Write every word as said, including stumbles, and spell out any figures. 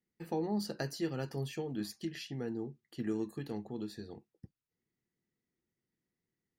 Ses performances attirent l'attention de Skil Shimano qui le recrute en cours de saison.